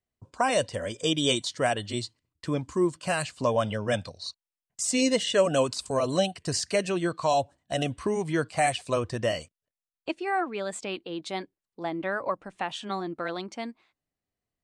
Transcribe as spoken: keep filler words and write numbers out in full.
proprietary eighty-eight strategies to improve cash flow on your rentals. See the show notes for a link to schedule your call and improve your cash flow today. If you're a real estate agent, lender, or professional in Burlington,